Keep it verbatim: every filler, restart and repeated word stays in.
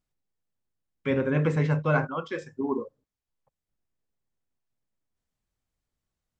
pero tener pesadillas todas las noches es duro.